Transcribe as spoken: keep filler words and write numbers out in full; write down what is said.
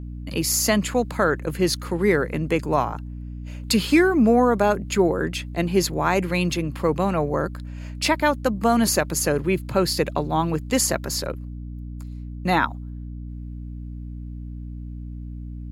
a central part of his career in big law. To hear more about George and his wide-ranging pro bono work, check out the bonus episode we've posted along with this episode. Now,